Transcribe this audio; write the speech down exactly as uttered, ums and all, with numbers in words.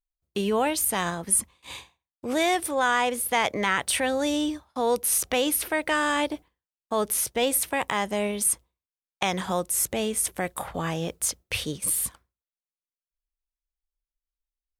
yourselves. Live lives that naturally hold space for God, hold space for others, and hold space for quiet peace.